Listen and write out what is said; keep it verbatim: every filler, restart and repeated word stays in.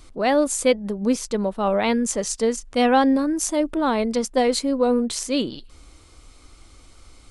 Well said the wisdom of our ancestors, there are none so blind as those who won't see.